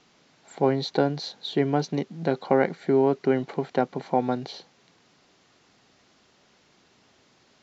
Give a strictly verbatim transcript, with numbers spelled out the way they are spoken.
for instance swimmers need the correct fuel to improve their performance